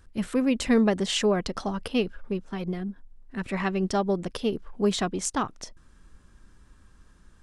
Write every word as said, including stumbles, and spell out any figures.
"If we return by the shore to Claw Cape," replied Nem, "after having doubled the cape, we shall be stopped."